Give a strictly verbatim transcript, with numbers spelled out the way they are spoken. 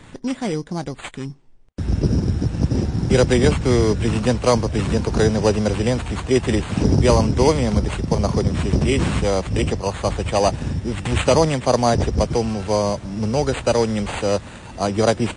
Михаил Комадовский. Ира, приветствую. Президент Трамп и президент Украины Владимир Зеленский встретились в Белом доме. Мы до сих пор находимся здесь. Встреча прошла сначала в двустороннем формате, потом в многостороннем с европейскими